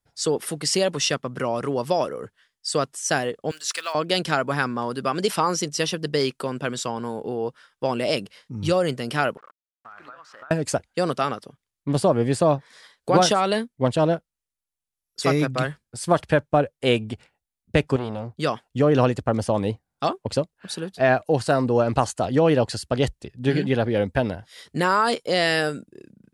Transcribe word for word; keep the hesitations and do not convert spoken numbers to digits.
Så fokusera på att köpa bra råvaror. Så att så här, om du ska laga en karbo hemma och du bara, men det fanns inte så jag köpte bacon, parmesan och, och vanliga ägg. Mm. Gör inte en karbo. Exakt. Gör något annat då. Men vad sa vi? Vi sa guanciale, guanciale svartpeppar, ägg, svartpeppar, ägg, pecorino. Ja. Jag gillar ha lite parmesan i. Ja, också. Absolut. Eh, och sen då en pasta. Jag gillar också spaghetti. Du mm. gillar att göra en penne? Nej, eh,